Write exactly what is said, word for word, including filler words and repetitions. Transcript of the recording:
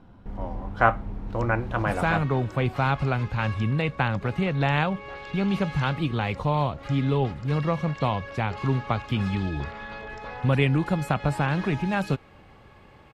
อ๋อครับตรงนั้นทำไมล่ะครับสร้างโรงไฟฟ้าพลังถ่านหินในต่างประเทศแล้วยังมีคำถามอีกหลายข้อที่โลกยังรอคำตอบจากกรุงปักกิ่งอยู่มาเรียนรู้คำศัพท์ภาษาอังกฤษที่น่าสนใจ